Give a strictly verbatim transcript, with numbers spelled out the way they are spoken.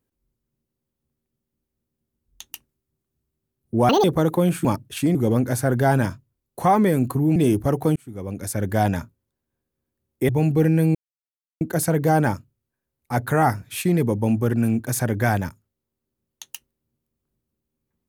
Wane ne farkon shugaban ƙasar Ghana? Kwame Nkrumah ne farkon shugaban ƙasar Ghana. Babban birnin ƙasar Ghana, Accra shi ne babban birnin ƙasar Ghana.